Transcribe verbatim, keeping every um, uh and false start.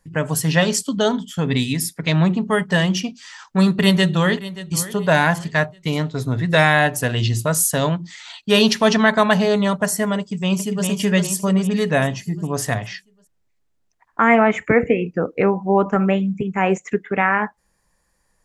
para você já ir estudando sobre isso, porque é muito importante um empreendedor estudar, ficar atento às novidades, à legislação, e aí a gente pode marcar uma reunião para a semana que vem, se você tiver disponibilidade. O que que você acha? Ah, eu acho perfeito. Eu vou também tentar estruturar